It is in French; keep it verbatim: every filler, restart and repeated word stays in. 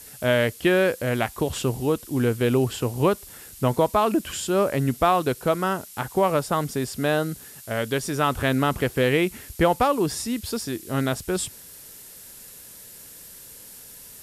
euh, que euh, la course sur route ou le vélo sur route. Donc, on parle de tout ça. Elle nous parle de comment, à quoi ressemblent ses semaines, euh, de ses entraînements préférés. Puis on parle aussi, puis ça, c'est un aspect